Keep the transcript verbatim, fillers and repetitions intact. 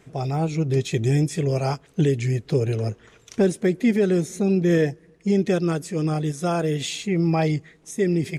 apanajul decidenților, a legiuitorilor. Perspectivele sunt de internaționalizare și mai semnificative.